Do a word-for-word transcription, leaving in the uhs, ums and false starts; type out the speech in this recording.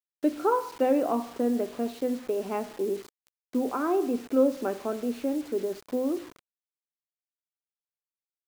Because very often the questions they have is, do I disclose my condition to the school?